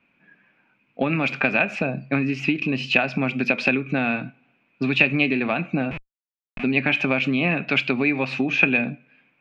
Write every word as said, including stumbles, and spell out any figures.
Он может казаться, и он действительно сейчас может быть абсолютно звучать нерелевантно, но мне кажется важнее то, что вы его слушали,